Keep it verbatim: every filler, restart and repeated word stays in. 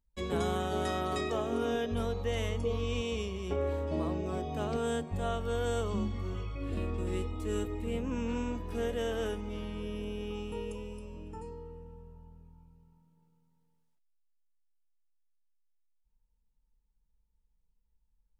තව ඔබ වෙත පිම් කරමි.